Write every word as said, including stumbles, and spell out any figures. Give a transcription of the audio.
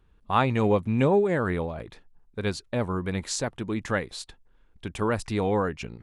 I know of no aerolite that has ever been acceptably traced to terrestrial origin.